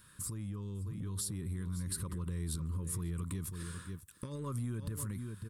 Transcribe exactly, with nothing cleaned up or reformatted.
Hopefully you'll you'll see it here in the next couple of days, and hopefully it'll give all of you a different